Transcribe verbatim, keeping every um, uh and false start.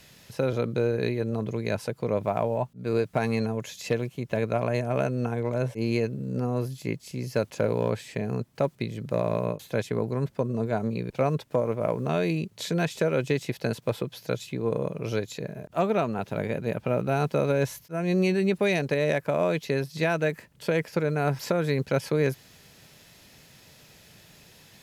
Chcę, żeby jedno drugie asekurowało. Były panie nauczycielki i tak dalej, ale nagle jedno z dzieci zaczęło się topić, bo straciło grunt pod nogami, prąd porwał, no i trzynaścioro dzieci w ten sposób straciło życie. Ogromna tragedia, prawda? To jest dla mnie nie, niepojęte. Ja jako ojciec, dziadek, człowiek, który na co dzień pracuje